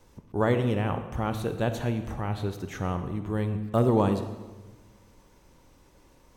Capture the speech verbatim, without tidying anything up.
Writing it out, process, that's how you process the trauma. You bring, otherwise,